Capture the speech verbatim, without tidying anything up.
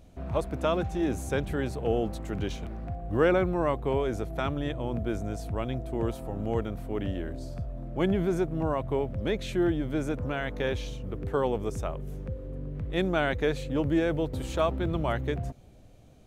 Hospitality is centuries-old tradition. Goureila in Morocco is a family-owned business running tours for more than forty years. When you visit Morocco, make sure you visit Marrakesh, the Pearl of the South. In Marrakesh, you'll be able to shop in the market,